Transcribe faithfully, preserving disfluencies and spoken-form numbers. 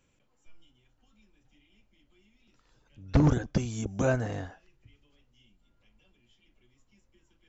дура ты ебаная